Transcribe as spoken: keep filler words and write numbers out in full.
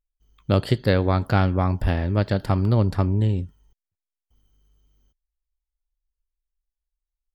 เราคิดแต่วางการวางแผนว่าจะทำโน่นทำนี่